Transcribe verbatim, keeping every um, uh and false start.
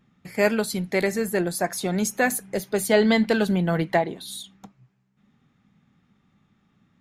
proteger los intereses de los accionistas, especialmente los minoritarios.